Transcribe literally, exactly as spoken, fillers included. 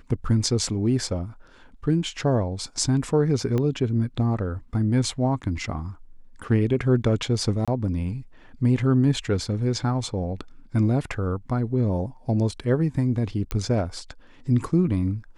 the Princess Louisa, Prince Charles sent for his illegitimate daughter by Miss Walkinshaw, created her Duchess of Albany, made her mistress of his household, and left her, by will, almost everything that he possessed, including